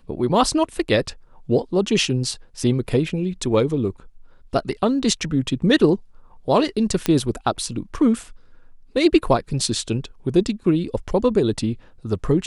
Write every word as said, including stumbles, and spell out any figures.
But we must not forget, what logicians seem occasionally to overlook, that the undistributed middle, while it interferes with absolute proof, may be quite consistent with a degree of probability that the approach